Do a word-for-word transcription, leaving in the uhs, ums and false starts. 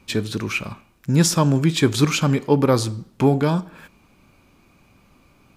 Cię wzrusza. Niesamowicie wzrusza mnie obraz Boga,